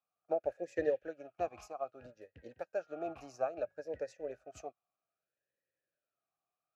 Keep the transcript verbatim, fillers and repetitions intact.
pour fonctionner en plugin play avec Serato D J. Ils partagent le même design, la présentation et les fonctions